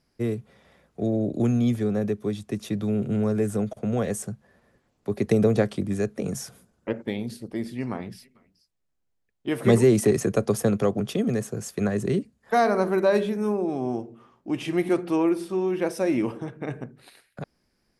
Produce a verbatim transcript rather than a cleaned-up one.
o, o nível, né, depois de ter tido um- uma lesão como essa. Porque tendão de Aquiles é tenso. É tenso, é tenso demais. E eu fiquei Mas com. e aí, você você tá torcendo pra algum time nessas finais aí? Cara, na verdade, no... o time que eu torço já saiu.